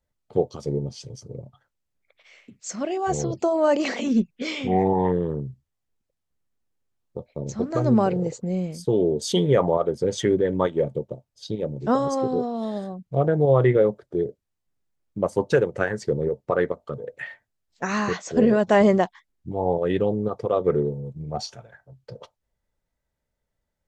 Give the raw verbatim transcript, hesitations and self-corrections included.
こう稼げましたね、それは。それは相当割がいい。うん。だからそんな他にのもあるんでも、すね。そう、深夜もあるんですね。終電間際とか、深夜まで行くんですけど、ああれも割が良くて、まあそっちはでも大変ですけどね、酔っ払いばっかで。あ、ああ、それ結構、は大変だ。もういろんなトラブルを見ましたね、本当。